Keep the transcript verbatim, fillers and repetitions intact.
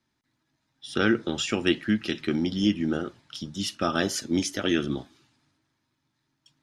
Seuls ont survécu quelques milliers d'humains qui disparaissent mystérieusement.